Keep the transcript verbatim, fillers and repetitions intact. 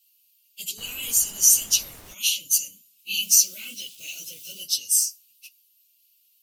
It lies in the center of Washington, being surrounded by other villages.